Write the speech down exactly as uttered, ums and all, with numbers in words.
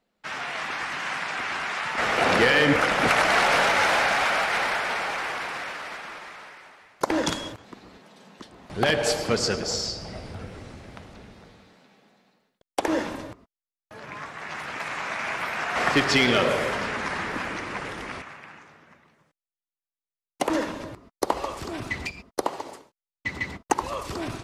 Game. Let's for service. fifteen love.